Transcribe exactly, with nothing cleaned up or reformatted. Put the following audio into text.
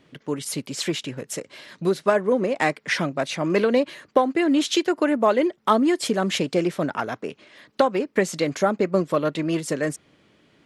পরিস্থিতি সৃষ্টি হয়েছে। বুধবার রোমে এক সংবাদ সম্মেলনে পম্পেও নিশ্চিত করে বলেন, আমিও ছিলাম সেই টেলিফোন আলাপে। তবে প্রেসিডেন্ট ট্রাম্প এবং ভলোদিমির জেলেনস্কি